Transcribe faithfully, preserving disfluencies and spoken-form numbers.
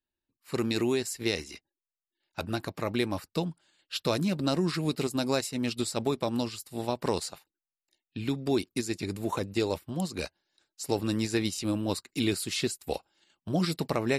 формируя связи. Однако проблема в том, что они обнаруживают разногласия между собой по множеству вопросов. Любой из этих двух отделов мозга, словно независимый мозг или существо, может управлять